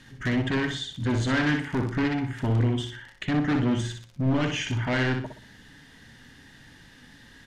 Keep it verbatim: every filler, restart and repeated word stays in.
Printers designed for printing photos can produce much higher